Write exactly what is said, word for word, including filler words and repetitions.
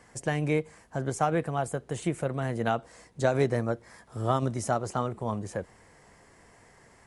लाएंगे हज़रत साबिक हमारे साथ तशरीफ़ फरमा है जनाब जावेद अहमद गामदी साहब। अस्सलाम वालेकुम आमदी साहब।